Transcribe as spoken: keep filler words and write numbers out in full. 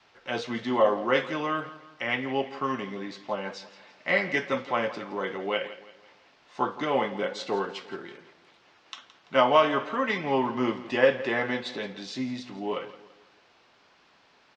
as we do our regular annual pruning of these plants and get them planted right away, forgoing that storage period. Now, while your pruning will remove dead, damaged, and diseased wood,